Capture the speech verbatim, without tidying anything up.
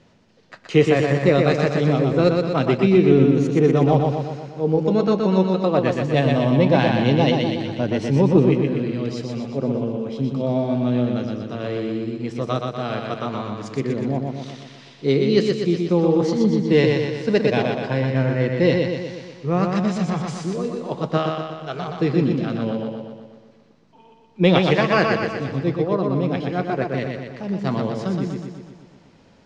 掲載されて、私たち今、うざができるんですけれども、もともとこの方がですね、あの目が見えない方ですごく幼少の頃も貧困のような状態に育った方なんですけれども、イエス・キリストを信じて、すべてが変えられて、うわ、神様はすごいお方だなというふうに、あの目が開かれてですね、本当に心の目が開かれて、神様を賛美する。